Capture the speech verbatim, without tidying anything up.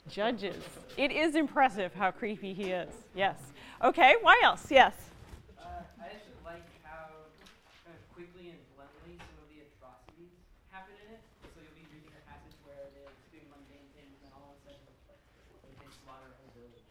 Judges. It is impressive how creepy he is. Yes. Okay, why else? Yes. Uh, I actually like how kind of quickly and bluntly some of the atrocities happen in it. So you'll be reading a passage where they're doing mundane things, and then all of a sudden they slaughter a whole village.